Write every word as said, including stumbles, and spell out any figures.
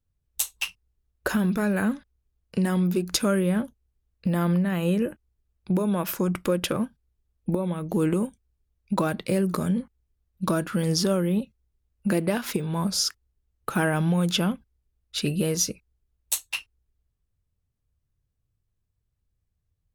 Kampala, nam Victoria, nam Nile, boma Fort Portal, boma Gulu, Got Elgon, Got Rwenzori, Gaddafi Mosque, Karamoja, Kigezi.